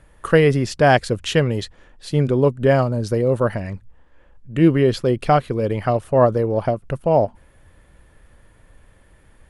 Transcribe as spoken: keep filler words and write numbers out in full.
Crazy stacks of chimneys seem to look down as they overhang, dubiously calculating how far they will have to fall.